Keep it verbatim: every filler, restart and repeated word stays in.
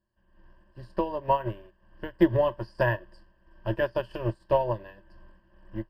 You stole the money. fifty-one percent. I guess I should have stolen it. You